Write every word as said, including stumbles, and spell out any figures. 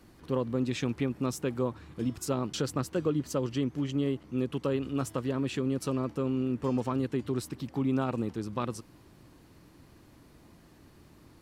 która odbędzie się piętnastego lipca, szesnastego lipca, już dzień później. Tutaj nastawiamy się nieco na to promowanie tej turystyki kulinarnej. To jest bardzo